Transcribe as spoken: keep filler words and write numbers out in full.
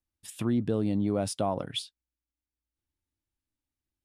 three billion U S dollars.